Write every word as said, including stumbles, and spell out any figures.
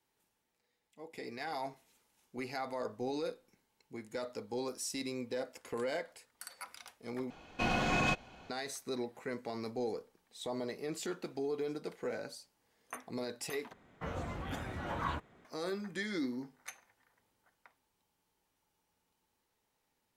Okay, now we have our bullet. We've got the bullet seating depth correct, and we nice little crimp on the bullet. So I'm going to insert the bullet into the press. I'm going to take undo